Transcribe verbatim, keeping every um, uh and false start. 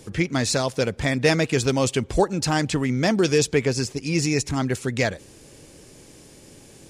repeat myself, that a pandemic is the most important time to remember this because it's the easiest time to forget it.